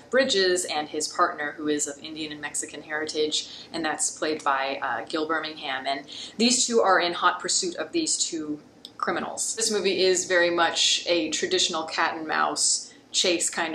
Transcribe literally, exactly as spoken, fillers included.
Bridges and his partner, who is of Indian and Mexican heritage, and that's played by uh, Gil Birmingham. And these two are in hot pursuit of these two criminals. This movie is very much a traditional cat and mouse chase kind